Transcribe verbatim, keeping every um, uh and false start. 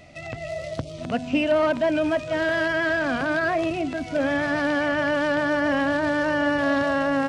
वठी रोदन मचाईंदुसि